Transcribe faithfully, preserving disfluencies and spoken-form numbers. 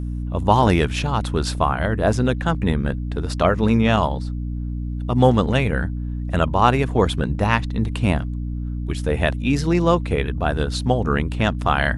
A volley of shots was fired as an accompaniment to the startling yells. A moment later, and a body of horsemen dashed into camp, which they had easily located by the smoldering campfire.